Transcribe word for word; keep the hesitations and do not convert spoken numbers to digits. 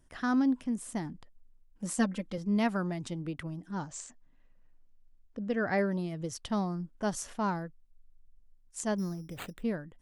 Common consent. The subject is never mentioned between us. The bitter irony of his tone thus far suddenly disappeared.